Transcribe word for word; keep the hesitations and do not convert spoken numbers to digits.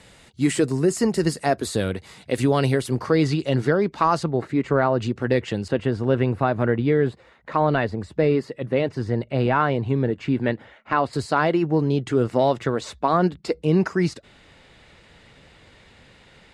You should listen to this episode if you want to hear some crazy and very possible futurology predictions, such as living five hundred years, colonizing space, advances in A I and human achievement, how society will need to evolve to respond to increased